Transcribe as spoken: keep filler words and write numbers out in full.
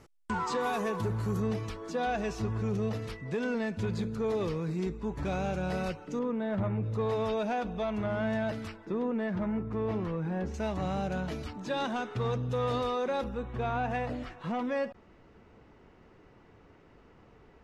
चाहे दुख हो चाहे सुख हो दिल ने तुझको ही पुकारा, तूने हमको है बनाया, तूने हमको है सवारा, जहाँ को तो रब का है हमें